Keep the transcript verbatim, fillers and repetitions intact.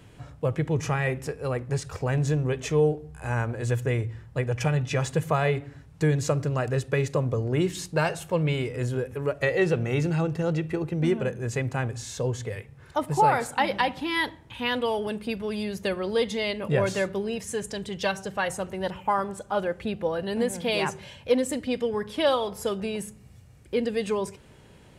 where people try to, like, this cleansing ritual, um, as if they, like, they're trying to justify doing something like this based on beliefs. That's, for me, is it is amazing how intelligent people can be, mm-hmm. but at the same time, it's so scary. Of it's course, like, I, I can't handle when people use their religion yes. or their belief system to justify something that harms other people. And in this mm-hmm. case, yeah. innocent people were killed, so these individuals